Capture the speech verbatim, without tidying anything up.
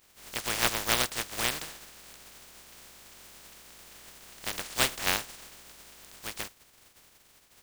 if we have a relative wind and a flight path, we can